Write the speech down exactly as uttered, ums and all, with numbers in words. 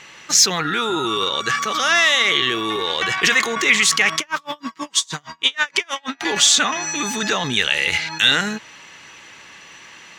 sont lourdes, très lourdes. Je vais compter jusqu'à quarante pour cent. Et à quarante pour cent, vous dormirez. Un,